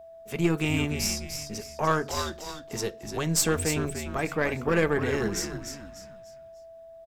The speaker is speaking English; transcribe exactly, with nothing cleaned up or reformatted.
video games? Is it art? Is it windsurfing, bike riding, whatever it is?